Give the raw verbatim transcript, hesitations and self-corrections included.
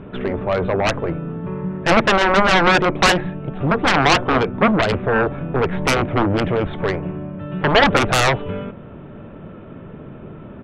Stream flows are likely. And with the El Nino alert in place, it's looking likely that good rainfall will extend through winter and spring. For more details,